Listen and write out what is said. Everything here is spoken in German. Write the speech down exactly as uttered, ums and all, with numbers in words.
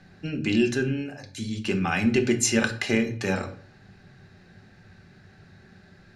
bilden die Gemeindebezirke der